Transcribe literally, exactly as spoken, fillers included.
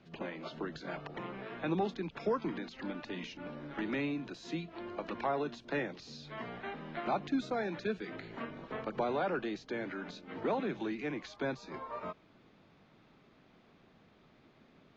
planes, for example. And the most important instrumentation remained the seat of the pilot's pants. Not too scientific, but by latter-day standards, relatively inexpensive.